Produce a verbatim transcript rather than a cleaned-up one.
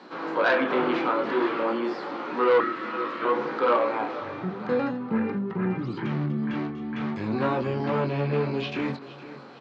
for everything he's trying to do. You know, he's real, real good on that. And I've been running in the streets.